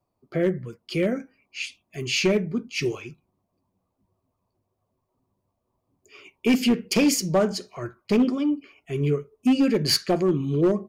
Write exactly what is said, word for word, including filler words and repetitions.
prepared with care and shared with joy. If your taste buds are tingling and you're eager to discover more